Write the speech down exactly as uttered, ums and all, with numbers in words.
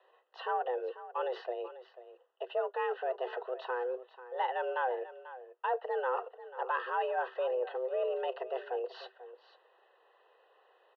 Tell them, honestly, if you're going through a difficult time, let them know. Opening up about how you are feeling can really make a difference.